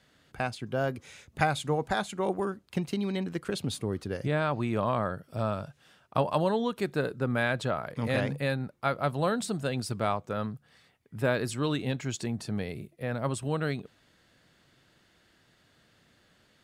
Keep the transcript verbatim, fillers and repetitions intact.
Pastor Doug, Pastor Doyle. Pastor Doyle, we're continuing into the Christmas story today. Yeah, we are. Uh, I, I want to look at the, the Magi, okay. and, and I, I've learned some things about them that is really interesting to me, and I was wondering...